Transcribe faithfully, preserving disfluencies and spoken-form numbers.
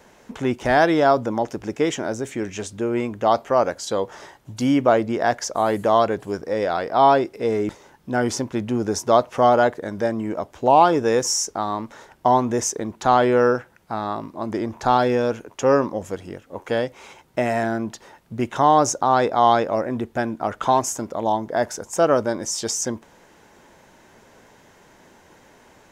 carry out the multiplication as if you're just doing dot products. So d by dxi dotted with aii, a. Now you simply do this dot product, and then you apply this um, on this entire um, on the entire term over here. Okay, and because I I are independent, are constant along x, et cetera, then it's just simple.